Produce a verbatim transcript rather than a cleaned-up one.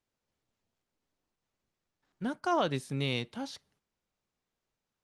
中はですね、確